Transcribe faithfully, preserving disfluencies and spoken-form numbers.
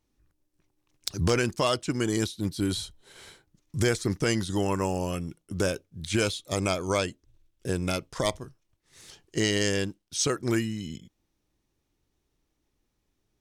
But in far too many instances, there's some things going on that just are not right and not proper. And certainly